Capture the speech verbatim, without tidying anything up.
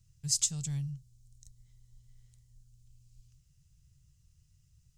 those children.